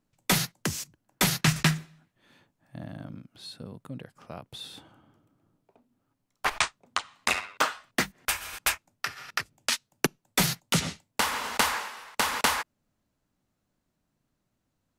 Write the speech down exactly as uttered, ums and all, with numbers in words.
Um, so go into our claps.